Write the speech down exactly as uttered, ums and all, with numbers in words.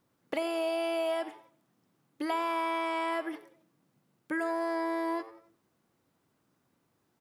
Bleb, blab, bloom.